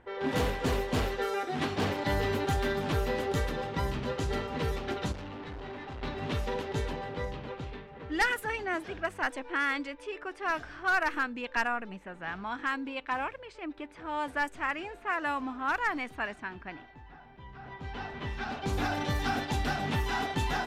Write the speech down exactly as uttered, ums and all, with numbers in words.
لحظه‌های نزدیک به ساعت پنج تیک و تاک ها را هم بیقرار می سازم. ما هم بیقرار میشیم که تازه ترین سلام ها را نثارتان کنیم.